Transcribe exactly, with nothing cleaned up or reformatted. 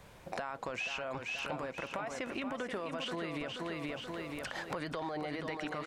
також боєприпасів, і будуть важливі, важливі повідомлення від декількох